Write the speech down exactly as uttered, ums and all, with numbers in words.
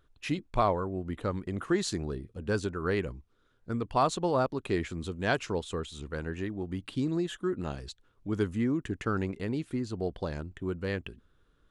cheap power will become increasingly a desideratum, and the possible applications of natural sources of energy will be keenly scrutinized with a view to turning any feasible plan to advantage.